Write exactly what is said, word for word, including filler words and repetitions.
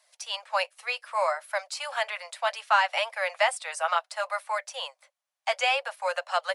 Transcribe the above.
fifteen point three crore from two hundred twenty-five anchor investors on October fourteenth, a day before the public